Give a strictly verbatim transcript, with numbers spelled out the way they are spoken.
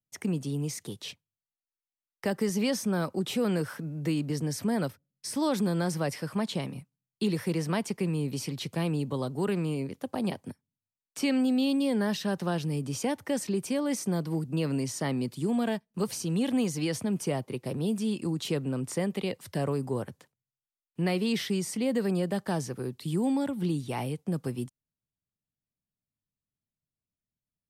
комедийный скетч. Как известно, ученых, да и бизнесменов сложно назвать хохмачами. Или харизматиками, весельчаками и балагурами, это понятно. Тем не менее, наша отважная десятка слетелась на двухдневный саммит юмора во всемирно известном театре комедии и учебном центре «Второй город». Новейшие исследования доказывают, юмор влияет на поведение.